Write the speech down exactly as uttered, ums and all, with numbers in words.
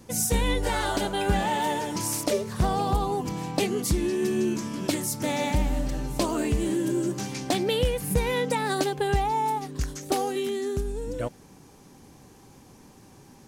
Send out of a rustic hope into despair for you, and me send down a prayer for you. Don't